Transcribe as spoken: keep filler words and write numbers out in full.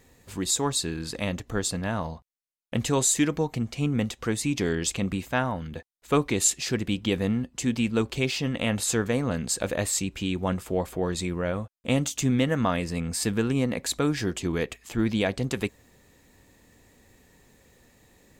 resources and personnel. Until suitable containment procedures can be found, focus should be given to the location and surveillance of S C P one four four zero and to minimizing civilian exposure to it through the identification